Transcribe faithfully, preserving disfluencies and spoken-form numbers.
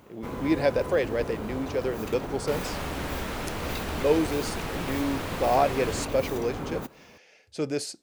We, we'd have that phrase, right? They knew each other in the biblical sense. Moses knew God. He had a special relationship. So this